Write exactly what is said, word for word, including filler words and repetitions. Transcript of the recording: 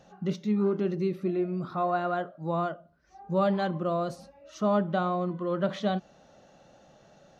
distributed the film. However, War- Warner Bros. Shut down production